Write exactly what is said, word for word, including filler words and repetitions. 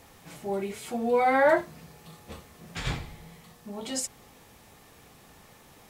forty-four. We'll just